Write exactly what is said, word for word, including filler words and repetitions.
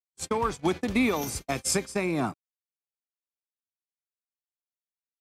Stores with the deals at six A M